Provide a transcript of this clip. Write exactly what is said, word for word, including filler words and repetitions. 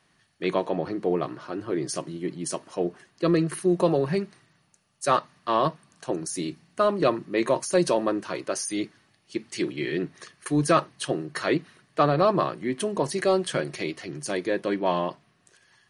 美國國務卿布林肯去年十二月二十號任命副國務卿扎瓦同時擔任美國西藏問題特使協調員，負責重啟達賴喇嘛與中國之間長期停滯嘅對話。